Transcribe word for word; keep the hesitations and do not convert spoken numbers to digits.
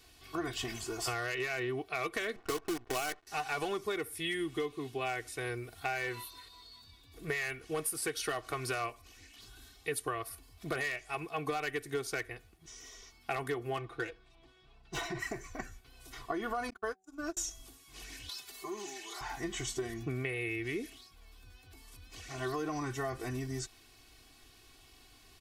We're gonna change this. All right, yeah. You okay? Goku Black. I, I've only played a few Goku Blacks, and I've man. Once the sixth drop comes out, it's rough. But hey, I'm I'm glad I get to go second. I don't get one crit. Are you running crits in this? Ooh, interesting. Maybe. And I really don't want to drop any of these.